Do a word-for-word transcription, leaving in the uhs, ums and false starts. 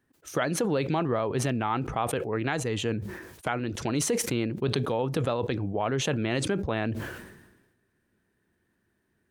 Friends of Lake Monroe is a nonprofit organization founded in twenty sixteen with the goal of developing a watershed management plan